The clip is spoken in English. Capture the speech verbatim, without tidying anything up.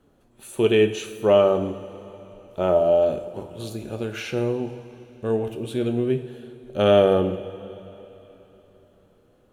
footage from, uh, what was the other show? Or what was the other movie? Um,